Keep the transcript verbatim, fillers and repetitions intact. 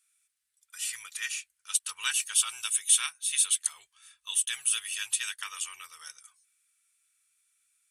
Així mateix, estableix que s'han de fixar, si s'escau, els temps de vigència de cada zona de veda.